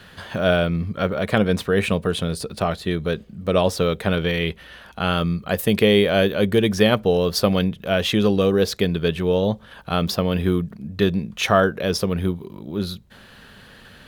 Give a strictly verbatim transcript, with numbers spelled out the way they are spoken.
um, a, a kind of inspirational person to talk to, but but also a kind of a, um, I think a, a, a good example of someone. Uh, she was a low risk individual, um, someone who didn't chart as someone who was